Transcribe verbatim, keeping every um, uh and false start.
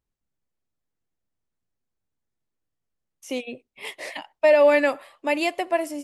Sí, pero bueno, María, ¿te parece